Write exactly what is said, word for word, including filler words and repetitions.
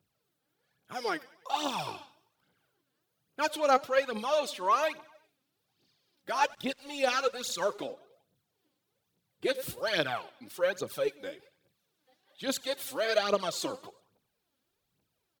I'm like, oh, that's what I pray the most, right? God, get me out of this circle. Get Fred out. And Fred's a fake name. Just get Fred out of my circle.